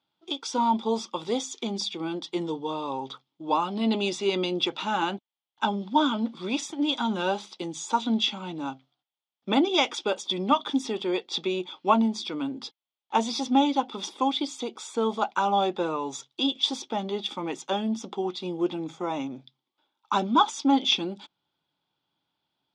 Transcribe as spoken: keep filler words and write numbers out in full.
Examples of this instrument in the world, one in a museum in Japan and one recently unearthed in southern China. Many experts do not consider it to be one instrument, as it is made up of forty-six silver alloy bells, each suspended from its own supporting wooden frame. I must mention